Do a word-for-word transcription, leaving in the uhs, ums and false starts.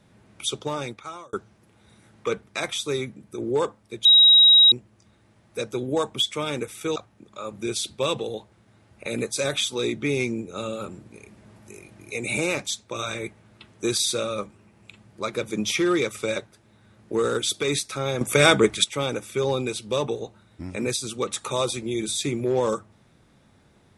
supplying power, but actually the warp that the warp was trying to fill up of this bubble, and it's actually being um, enhanced by this uh, like a Venturi effect, where space-time fabric is trying to fill in this bubble, mm-hmm. and this is what's causing you to see more